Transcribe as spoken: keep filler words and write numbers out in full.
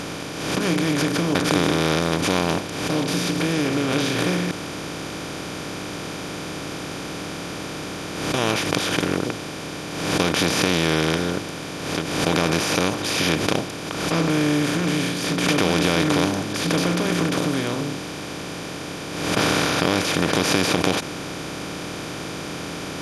Oui, exactement. Pour anticiper et même agir. Ah, je pense que faudrait que j'essaye euh, de regarder ça si j'ai le temps. Ah mais si tu je te redirai quoi. Si t'as pas le temps, il faut le trouver. Hein. Ah ouais, tu me conseilles cent pour cent.